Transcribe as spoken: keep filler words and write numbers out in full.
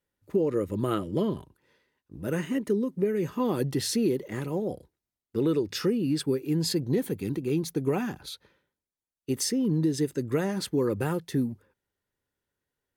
quarter of a mile long, but I had to look very hard to see it at all. The little trees were insignificant against the grass. It seemed as if the grass were about to